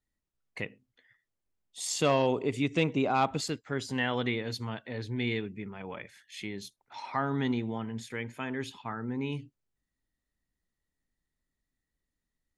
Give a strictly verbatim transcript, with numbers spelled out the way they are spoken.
Okay. So if you think the opposite personality as my as me, it would be my wife. She is harmony one in Strength Finders. Harmony.